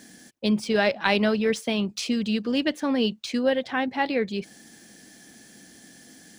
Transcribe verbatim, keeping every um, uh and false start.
into, I, I know you're saying two. Do you believe it's only two at a time, Patty, or do you?